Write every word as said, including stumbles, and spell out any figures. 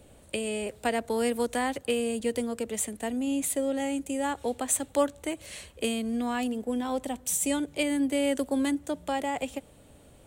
Eh, para poder votar eh, yo tengo que presentar mi cédula de identidad o pasaporte. Eh, no hay ninguna otra opción eh, de documento para ejercer